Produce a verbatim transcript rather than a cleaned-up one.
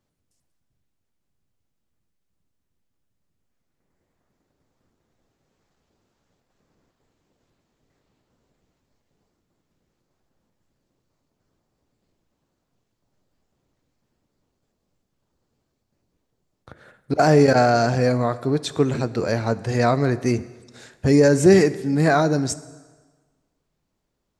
لا، هي هي ما عاقبتش كل حد واي حد. هي عملت ايه؟ هي زهقت ان هي قاعده